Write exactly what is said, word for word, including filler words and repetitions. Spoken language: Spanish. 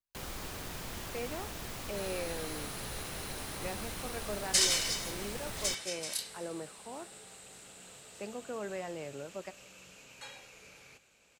Pero eh, gracias por recordarme este libro porque a lo mejor tengo que volver a leerlo, ¿eh? Porque